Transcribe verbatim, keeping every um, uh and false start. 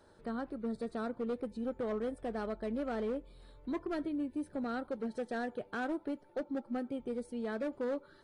कहा कि भ्रष्टाचार को लेकर जीरो टॉलरेंस का दावा करने वाले मुख्यमंत्री नीतीश कुमार को भ्रष्टाचार के आरोपित उप मुख्यमंत्री तेजस्वी यादव को